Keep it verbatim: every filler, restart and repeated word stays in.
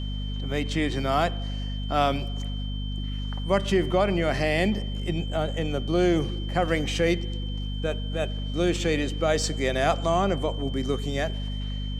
to meet you tonight. Um, what you've got in your hand, in uh, in the blue covering sheet, that, that blue sheet is basically an outline of what we'll be looking at.